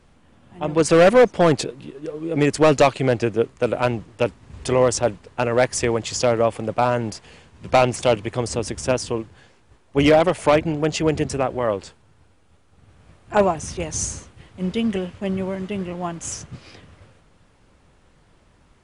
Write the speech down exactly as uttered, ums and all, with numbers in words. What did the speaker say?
And was there ever a point, I mean, it's well documented that, that, and, that Dolores had anorexia when she started off in the band. The band started to become so successful. Were you ever frightened when she went into that world? I was, yes. In Dingle, when you were in Dingle once,